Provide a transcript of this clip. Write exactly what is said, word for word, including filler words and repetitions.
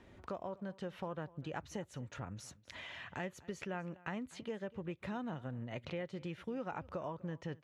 Abgeordnete forderten die Absetzung Trumps. Als bislang einzige Republikanerin erklärte die frühere Abgeordnete